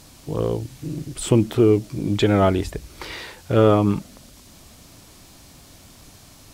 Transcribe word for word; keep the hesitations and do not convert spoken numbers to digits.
uh, sunt generaliste. Uh,